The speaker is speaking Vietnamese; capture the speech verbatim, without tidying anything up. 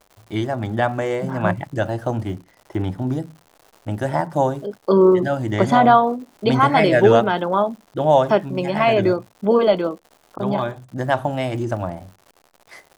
Ý là mình đam mê ấy, nhưng mà Đó. hát được hay không thì thì mình không biết. Mình cứ hát thôi, Ừ, đến ừ, đâu thì có đến sao thôi. đâu, đi Mình thấy hát là hay để là vui được. mà, đúng không? Đúng rồi, Thật, mình mình thấy thấy hay là hay là được, được. vui là được, công Đúng nhận. rồi, đứa nào không nghe thì đi ra ngoài.